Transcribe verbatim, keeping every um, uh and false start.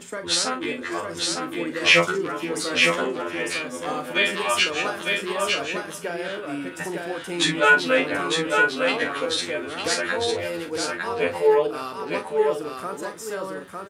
Track nine, we have C forty dash two, a full-size scope. Uh, for those who didn't see the last video, I picked this guy up at the twenty fourteen Two lads laid down, two lads laid down close together for seconds together. Their quarrel, their quarrels, their contact sales,